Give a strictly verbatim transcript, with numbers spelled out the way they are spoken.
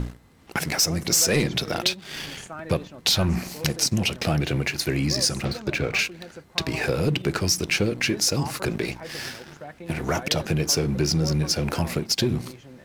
I think has something to say into that. But um, it's not a climate in which it's very easy sometimes for the Church to be heard, because the Church itself can be you know, wrapped up in its own business and its own conflicts too.